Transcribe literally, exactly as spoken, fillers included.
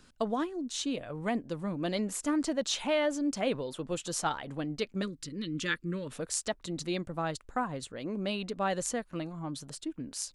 A wild cheer rent the room, and instanter the chairs and tables were pushed aside when Dick Milton and Jack Norfolk stepped into the improvised prize ring made by the circling arms of the students.